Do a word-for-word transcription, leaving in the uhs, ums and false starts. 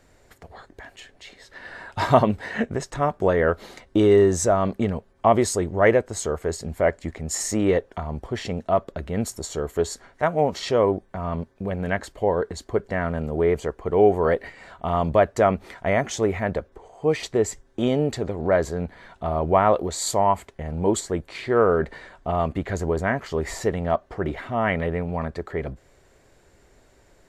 the workbench, jeez. Um, this top layer is, um, you know, obviously right at the surface. In fact, you can see it um, pushing up against the surface. That won't show um, when the next pour is put down and the waves are put over it. Um, but um, I actually had to push this into the resin uh, while it was soft and mostly cured um, because it was actually sitting up pretty high and I didn't want it to create a